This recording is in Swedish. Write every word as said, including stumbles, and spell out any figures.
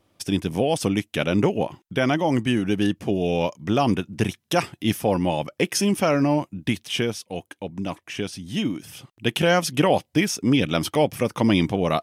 det inte var så lyckad ändå. Denna gång bjuder vi på blanddricka i form av Ex Inferno, Ditches och Obnoxious Youth. Det krävs gratis medlemskap för att komma in på våra